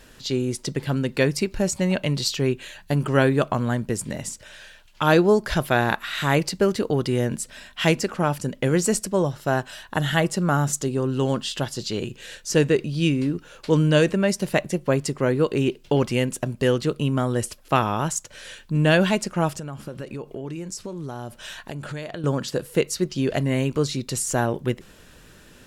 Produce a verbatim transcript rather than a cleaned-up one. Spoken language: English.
to become the go-to person in your industry and grow your online business. I will cover how to build your audience, how to craft an irresistible offer, and how to master your launch strategy so that you will know the most effective way to grow your e- audience and build your email list fast, know how to craft an offer that your audience will love, and create a launch that fits with you and enables you to sell with